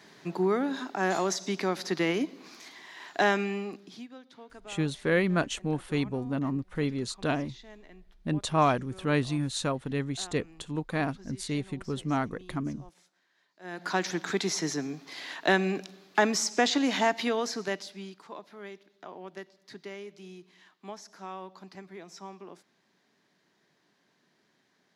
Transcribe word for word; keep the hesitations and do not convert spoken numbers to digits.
Gur, uh, our speaker of today. Um, he will talk about she was very much more feeble than on the previous day, and tired with raising herself at every step to look out and see if it was Margaret coming. Uh, cultural criticism. Um, I'm especially happy also that we cooperate, or that today the Moscow Contemporary Ensemble of